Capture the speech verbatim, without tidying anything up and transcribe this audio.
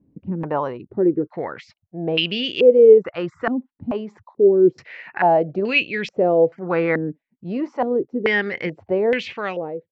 accountability, part of your course. Maybe it is a self-paced course, uh, do it yourself, where you sell it to them. It's theirs for a life.